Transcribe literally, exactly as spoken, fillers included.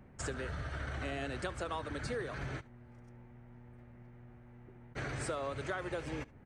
of it, and it dumps out all the material. So the driver doesn't